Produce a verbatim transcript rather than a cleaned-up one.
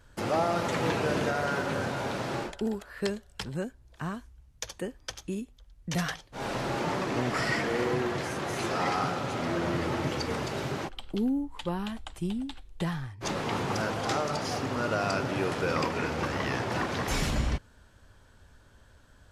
U H V A T I dan. Uhvati dan. Na talasima Radio Beograda jedan.